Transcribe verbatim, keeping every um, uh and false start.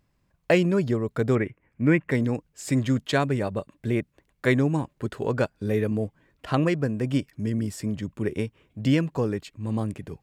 ꯑꯩ ꯅꯣꯏ ꯌꯧꯔꯛꯀꯗꯣꯔꯦ ꯅꯣꯏ ꯀꯩꯅꯣ ꯁꯤꯡꯖꯨ ꯆꯥꯕ ꯌꯥꯕ ꯄ꯭ꯂꯦꯠ ꯀꯩꯅꯣꯃ ꯄꯨꯊꯣꯛꯑꯒ ꯂꯩꯔꯝꯃꯣ ꯊꯥꯡꯃꯩꯕꯟꯗꯒꯤ ꯃꯤꯃꯤ ꯁꯤꯡꯖꯨ ꯄꯨꯔꯛꯑꯦ ꯗꯤ ꯑꯦꯝ ꯀꯣꯂꯦꯖ ꯃꯃꯥꯡꯒꯤꯗꯣ꯫